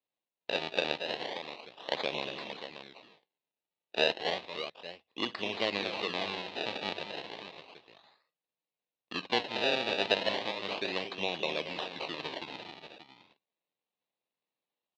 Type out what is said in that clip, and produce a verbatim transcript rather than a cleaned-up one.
lentement dans la bouche.